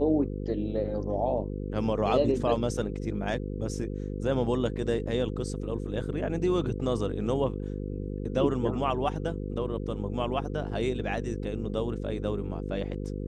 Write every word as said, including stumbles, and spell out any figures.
قوه الرعاه. هم الرعاة عياده بيدفعوا بس. مثلا كتير معاك، بس زي ما بقول لك كده، هي القصه في الاول وفي الاخر يعني، دي وجهه نظري، ان هو دوري المجموعه الواحده، دوري الابطال المجموعه الواحده هيقلب عادي كانه دوري في اي دوري مع في اي حته.